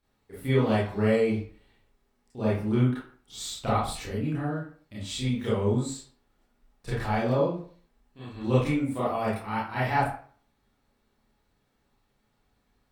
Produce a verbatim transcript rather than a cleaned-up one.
I feel like Rey, like Luke stops training her and she goes to Kylo mm-hmm. looking for, like, I, I have